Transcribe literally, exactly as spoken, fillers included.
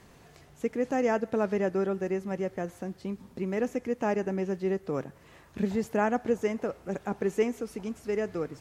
Secretariado pela vereadora Olderez Maria Piazza Santim, primeira secretária da mesa diretora. Registrar a, a presença os seguintes vereadores.